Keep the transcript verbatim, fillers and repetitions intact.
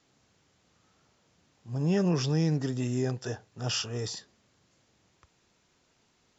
мне нужны ингредиенты на шесть